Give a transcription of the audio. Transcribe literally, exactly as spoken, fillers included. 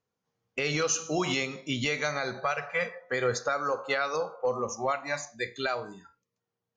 Ellos huyen y llegan al parque pero está bloqueado por los guardias de Claudia.